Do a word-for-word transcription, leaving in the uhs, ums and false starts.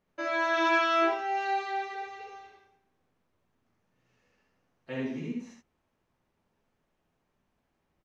Ein Lied